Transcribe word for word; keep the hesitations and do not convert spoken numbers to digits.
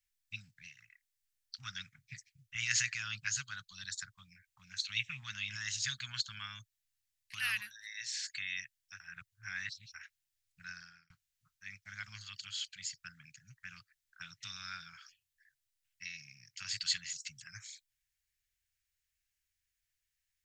en, eh, bueno, en- ella se ha quedado en casa para poder estar con, con nuestro hijo y bueno, y la decisión que hemos tomado por ahora Claro. es que a, a él para, para encargarnos nosotros principalmente, ¿no? Pero claro, toda, eh, toda situación es distinta, ¿no?